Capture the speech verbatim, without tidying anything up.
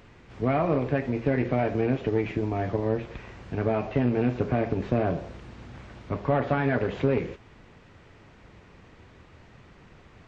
Well, it'll take me thirty-five minutes to reshoe my horse and about ten minutes to pack and saddle. Of course, I never sleep.